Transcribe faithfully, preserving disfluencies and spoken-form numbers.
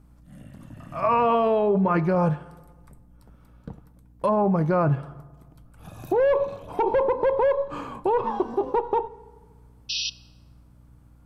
Oh my God. Oh my God.